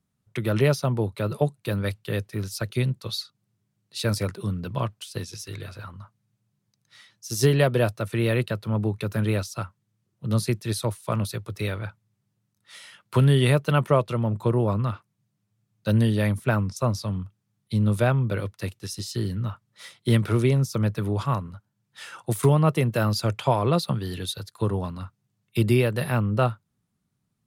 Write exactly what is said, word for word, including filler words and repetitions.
Portugalresan bokad och en vecka till Zakynthos. Det känns helt underbart, säger Cecilia till Anna. Cecilia berättar för Erik att de har bokat en resa och de sitter i soffan och ser på tv. På nyheterna pratar de om corona, den nya influensan som i november upptäcktes i Kina, i en provins som heter Wuhan. Och från att inte ens hört talas om viruset corona är det det enda